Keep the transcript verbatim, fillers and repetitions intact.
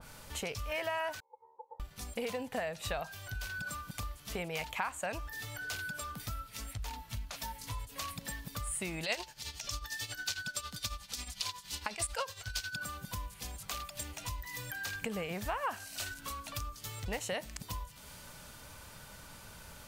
sé ile éad an taobh seo. Bhí mé a casan, súlin, agus cup. Gléamh. Nisise